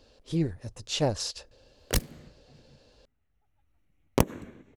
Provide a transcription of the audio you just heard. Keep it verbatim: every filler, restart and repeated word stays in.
Here, at the chest.